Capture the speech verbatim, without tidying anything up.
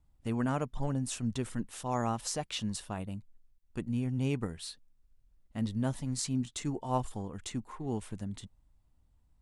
They were not opponents from different far-off sections fighting, but near neighbors, and nothing seemed too awful or too cruel for them to do.